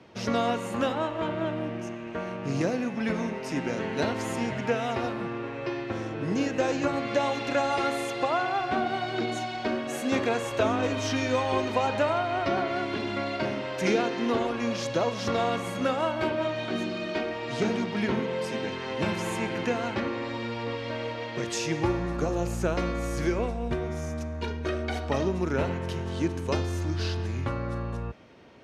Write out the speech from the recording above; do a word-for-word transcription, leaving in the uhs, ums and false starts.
Нужно знать, я люблю тебя навсегда. Не дает до утра спать снег, растаявший он вода. Ты одно лишь должна знать, я люблю тебя навсегда. Почему голоса звезд в полумраке едва слышны?